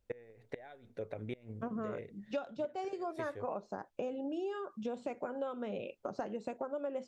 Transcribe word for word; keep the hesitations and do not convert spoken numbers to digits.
eh, este hábito también Ajá. de, Yo, yo de te digo una ejercicio. cosa, el mío, yo sé cuándo me, o sea, yo sé cuándo me lesiono